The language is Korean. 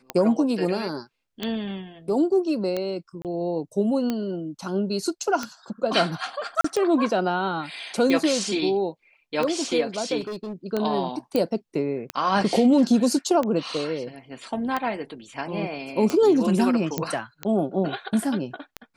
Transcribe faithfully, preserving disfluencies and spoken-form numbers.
뭐 그런 것들을 영국이구나. 음. 영국이 왜 그거 고문 장비 수출하는 국가잖아. 수출국이잖아. 전수해 역시. 주고. 영국 역시, 그 맞아. 역시. 이거 이거는 어. 팩트야, 팩트. 아, 그 고문 기구 수출하고 그랬대. 섬나라 애들 좀 이상해. 어, 어 흥하니까 좀 이상해, 진짜. 어, 어, 이상해.